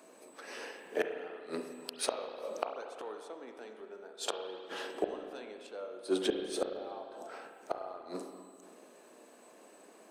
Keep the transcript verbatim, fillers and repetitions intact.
And so all that story, so many things within that story. But one thing it shows is just about